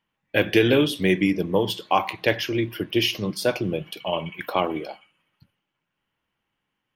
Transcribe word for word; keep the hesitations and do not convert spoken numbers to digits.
Evdilos may be the most architecturally traditional settlement on Ikaria.